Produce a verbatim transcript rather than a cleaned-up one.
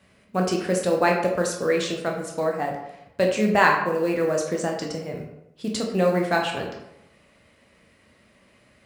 Monte Cristo wiped the perspiration from his forehead, but drew back when the waiter was presented to him. He took no refreshment.